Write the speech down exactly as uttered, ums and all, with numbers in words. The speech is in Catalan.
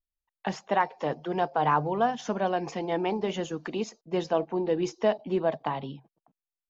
Es tracta d'una paràbola sobre l'ensenyament de Jesucrist des del punt de vista llibertari.